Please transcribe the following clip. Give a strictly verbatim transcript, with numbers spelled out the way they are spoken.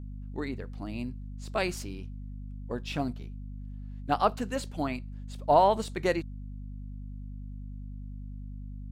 were either plain, spicy, or chunky. Now, up to this point, all the spaghetti